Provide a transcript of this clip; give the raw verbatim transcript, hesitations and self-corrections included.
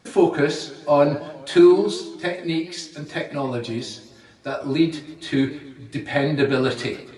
Focus on tools, techniques and technologies that lead to dependability.